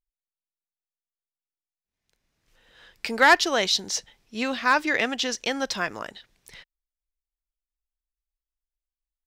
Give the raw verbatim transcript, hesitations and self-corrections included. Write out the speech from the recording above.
Congratulations! You have your images in the timeline.